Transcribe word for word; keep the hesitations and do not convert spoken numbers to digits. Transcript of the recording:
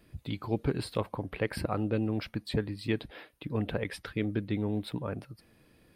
Die Gruppe ist auf komplexe Anwendungen spezialisiert, die unter Extrembedingungen zum Einsatz kommen.